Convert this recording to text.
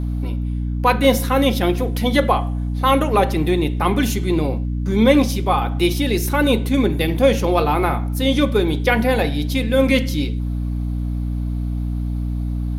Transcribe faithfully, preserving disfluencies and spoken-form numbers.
Paden Sani Shangshu Tenjaba, Landok La Jinduni, Tambul Shibino, Gumeng Shiba, Deshili Sani Tumen Dento Shawalana, Zenjo Bemi Jantela Yichi Lungeji.